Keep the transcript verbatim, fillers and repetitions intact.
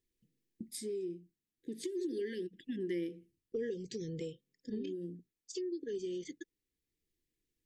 그치. 그 친구는 원래 엉뚱한데. 원래 엉뚱한데. 근데 음. 친구가 이제